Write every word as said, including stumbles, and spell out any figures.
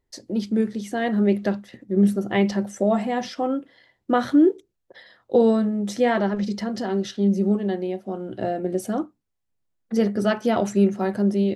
nicht möglich sein. Haben wir gedacht, wir müssen das einen Tag vorher schon machen. Und ja, da habe ich die Tante angeschrieben, sie wohnt in der Nähe von äh, Melissa. Sie hat gesagt, ja, auf jeden Fall kann sie